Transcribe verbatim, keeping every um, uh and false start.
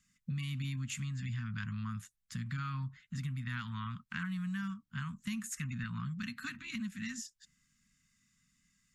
maybe, which means we have about a month to go. Is it going to be that long? I don't even know. I don't think it's going to be that long, but it could be. And if it is,